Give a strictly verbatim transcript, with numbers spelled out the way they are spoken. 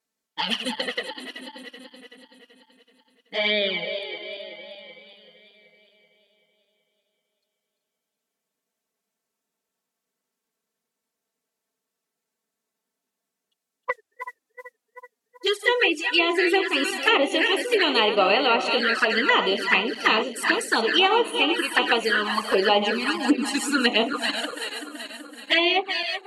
É. Justamente. E às vezes eu penso, cara, se eu fosse milionária igual ela, eu acho que eu não ia fazer nada. Eu ia ficar em casa descansando. E ela sempre tá fazendo alguma coisa, eu admiro muito isso nela. É.